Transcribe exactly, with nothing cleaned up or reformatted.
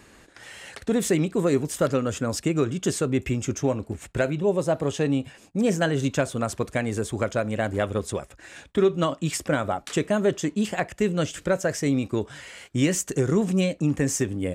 który w Sejmiku Województwa Dolnośląskiego liczy sobie pięciu członków. Prawidłowo zaproszeni nie znaleźli czasu na spotkanie ze słuchaczami Radia Wrocław. Trudno, ich sprawa. Ciekawe, czy ich aktywność w pracach Sejmiku jest równie intensywnie